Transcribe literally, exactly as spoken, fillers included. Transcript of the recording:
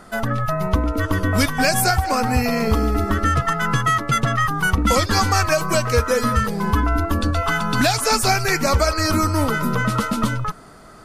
with blessed money. Onyo mane kwekede inu. Blessed Sonny Gabani Runu.